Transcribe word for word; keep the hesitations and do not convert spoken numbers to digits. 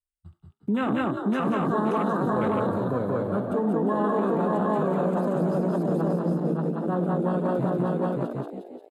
그냥 그냥 그냥 그냥